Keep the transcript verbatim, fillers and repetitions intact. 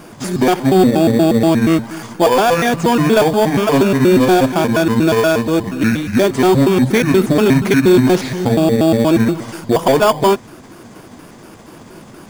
يسبحون وآية لهم أنا حملنا ذريتهم في الفلك المشحون وخلقنا